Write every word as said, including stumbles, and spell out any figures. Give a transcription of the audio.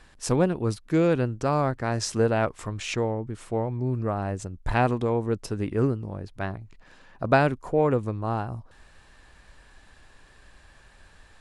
So when it was good and dark, I slid out from shore before moonrise and paddled over to the Illinois bank, about a quarter of a mile.